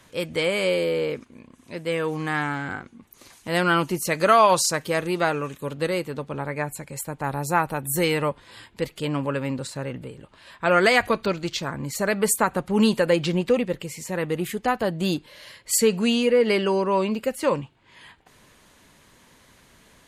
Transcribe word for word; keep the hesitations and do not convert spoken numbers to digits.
ed è, ed è una... Ed è una notizia grossa che arriva, lo ricorderete, dopo la ragazza che è stata rasata a zero perché non voleva indossare il velo. Allora, lei ha quattordici anni, sarebbe stata punita dai genitori perché si sarebbe rifiutata di seguire le loro indicazioni.